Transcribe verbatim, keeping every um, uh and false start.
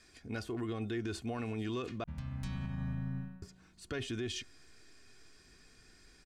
And that's what we're going to do this morning. When you look back, especially this year,